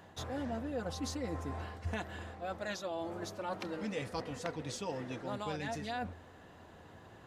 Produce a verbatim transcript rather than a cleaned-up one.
Eh, ma è vero, si senti. Aveva preso un estratto del... Quindi hai fatto un sacco di soldi con no, no, quelle... Ne, ne,